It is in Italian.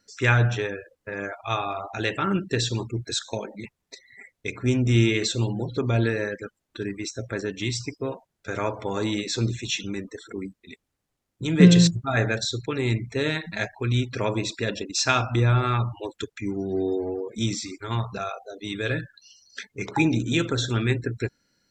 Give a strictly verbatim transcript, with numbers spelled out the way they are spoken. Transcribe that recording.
spiagge eh, a, a Levante sono tutte scogli e quindi sono molto belle dal punto di vista paesaggistico, però poi sono difficilmente fruibili. Invece se Mm. vai verso ponente, ecco lì trovi spiagge di sabbia molto più easy, no? Da, da vivere e quindi io personalmente preferisco